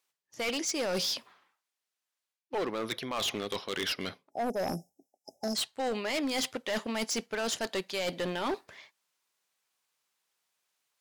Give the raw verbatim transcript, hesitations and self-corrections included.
Θέλεις ή όχι? Μπορούμε να δοκιμάσουμε να το χωρίσουμε. Ωραία. Ας πούμε, μιας που το έχουμε έτσι πρόσφατο και έντονο,